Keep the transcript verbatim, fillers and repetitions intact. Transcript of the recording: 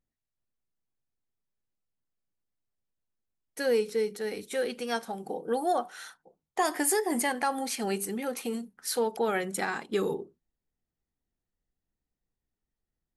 对对对，就一定要通过。如果但可是很像到目前为止没有听说过人家有